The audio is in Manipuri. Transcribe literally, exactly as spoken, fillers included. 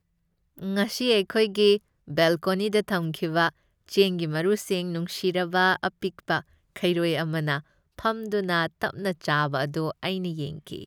ꯉꯁꯤ ꯑꯩꯈꯣꯏꯒꯤ ꯕꯦꯜꯀꯣꯅꯤꯗ ꯊꯝꯈꯤꯕ ꯆꯦꯡꯒꯤ ꯃꯔꯨꯁꯤꯡ ꯅꯨꯡꯁꯤꯔꯕ ꯑꯄꯤꯛꯄ ꯈꯩꯔꯣꯏ ꯑꯃꯅ ꯐꯝꯗꯨꯅ ꯇꯞꯅ ꯆꯥꯕ ꯑꯗꯨ ꯑꯩꯅ ꯌꯦꯡꯈꯤ꯫